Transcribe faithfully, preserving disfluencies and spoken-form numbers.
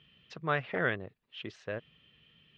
to my hair in it, she said.